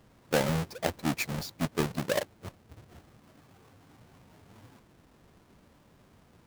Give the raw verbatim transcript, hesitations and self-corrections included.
point at which most people give up.